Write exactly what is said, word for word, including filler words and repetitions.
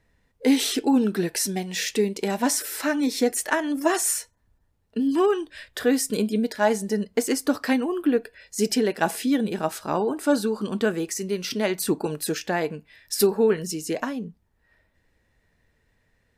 Ich Unglücksmensch, stöhnt er, was fang ich jetzt an, was? Nun, trösten ihn die Mitreisenden, es ist doch kein Unglück. Sie telegrafieren ihrer Frau und versuchen unterwegs in den Schnellzug umzusteigen. So holen Sie sie ein.